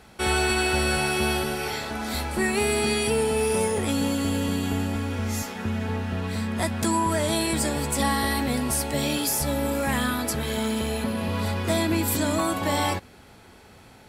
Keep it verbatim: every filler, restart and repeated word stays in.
Release. Let the waves of time and space surround me. Let me float back.